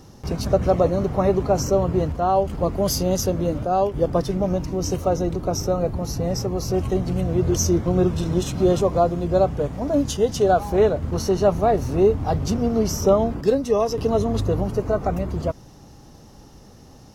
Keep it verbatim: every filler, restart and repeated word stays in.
A gente está trabalhando com a educação ambiental, com a consciência ambiental, e a partir do momento que você faz a educação e a consciência, você tem diminuído esse número de lixo que é jogado no Igarapé. Quando a gente retirar a feira, você já vai ver a diminuição grandiosa que nós vamos ter. Vamos ter tratamento de